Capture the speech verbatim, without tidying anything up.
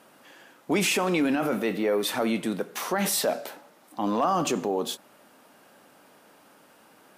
We've shown you in other videos how you do the press up on larger boards.